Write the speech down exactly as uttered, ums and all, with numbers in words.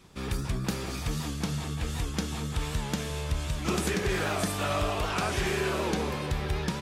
No si vyrastal a žil